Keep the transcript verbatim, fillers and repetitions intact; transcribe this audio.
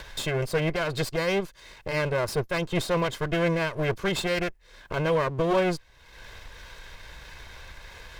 And so you guys just gave, and uh, so thank you so much for doing that. We appreciate it. I know our boys